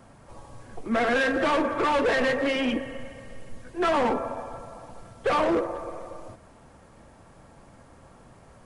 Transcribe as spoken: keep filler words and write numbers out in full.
Merlin, don't go there at me! No! Don't!